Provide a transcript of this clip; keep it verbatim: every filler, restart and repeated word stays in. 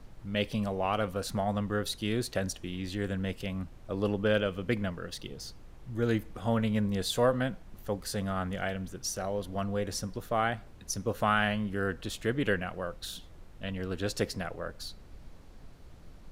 making a lot of a small number of S K Us tends to be easier than making a little bit of a big number of S K Us. Really honing in the assortment, focusing on the items that sell is one way to simplify. It's simplifying your distributor networks and your logistics networks.